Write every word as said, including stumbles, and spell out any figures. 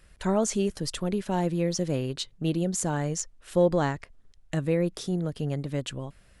Charles Heath was twenty-five years of age, medium size, full black, a very keen-looking individual.